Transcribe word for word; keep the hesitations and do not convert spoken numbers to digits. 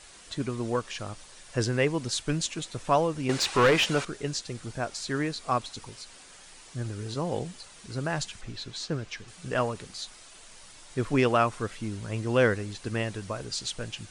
of the workshop has enabled the spinstress to follow the inspiration of her instinct without serious obstacles, and the result is a masterpiece of symmetry and elegance, if we allow for a few angularities demanded by the suspension.